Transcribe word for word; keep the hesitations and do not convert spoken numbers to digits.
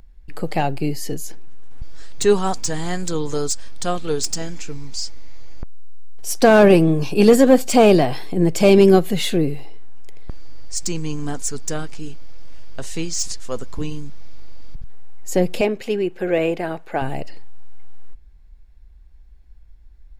cook our gooses. Too hot to handle those toddlers' tantrums. Starring Elizabeth Taylor in The Taming of the Shrew. Steaming matsutake, a feast for the Queen. So Kempley we parade our pride.